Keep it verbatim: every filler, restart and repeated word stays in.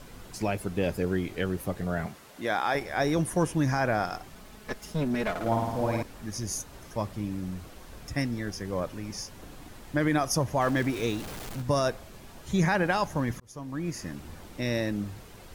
It's life or death every every fucking round. Yeah, I, I unfortunately had a, a teammate at one point. This is fucking ten years ago at least. Maybe not so far, maybe eight. But he had it out for me for some reason. And